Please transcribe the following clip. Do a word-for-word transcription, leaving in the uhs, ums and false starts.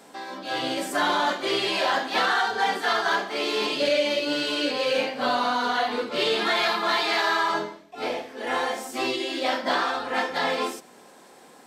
И сады от яблок золотые, и река, любимая моя. Эх, Россия, доброта и